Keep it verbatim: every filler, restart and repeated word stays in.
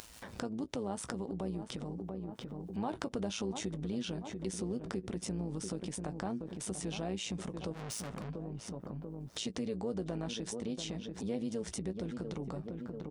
как будто ласково убаюкивал. Марко подошел чуть ближе и с улыбкой протянул высокий стакан со освежающим фруктовым соком. «Четыре года до нашей встречи я видел в тебе только друга.